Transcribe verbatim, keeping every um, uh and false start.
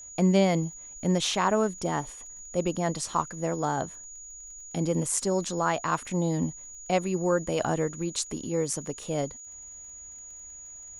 And then, in the shadow of death, they began to talk of their love. And in the still July afternoon, every word they uttered reached the ears of the kid.